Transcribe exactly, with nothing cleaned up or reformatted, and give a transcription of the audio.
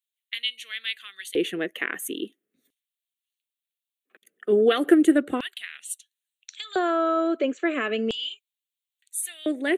and enjoy my conversation with Cassie. Welcome to the podcast. Hello, thanks for having me. So let's